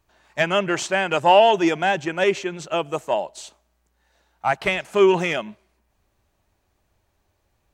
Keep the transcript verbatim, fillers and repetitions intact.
and understandeth all the imaginations of the thoughts. I can't fool him.